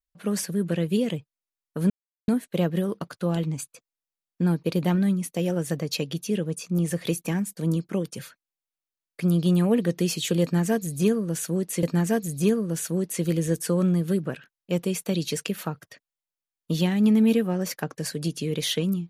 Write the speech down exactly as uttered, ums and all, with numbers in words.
вопрос выбора веры вновь приобрел актуальность. Но передо мной не стояла задача агитировать ни за христианство, ни против. Княгиня Ольга тысячу лет назад сделала свой, лет назад сделала свой цивилизационный выбор. Это исторический факт. Я не намеревалась как-то судить ее решение,